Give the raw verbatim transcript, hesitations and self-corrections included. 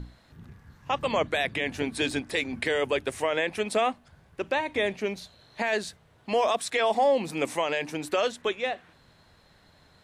How come our back entrance isn't taken care of like the front entrance, huh? The back entrance has more upscale homes than the front entrance does, but yet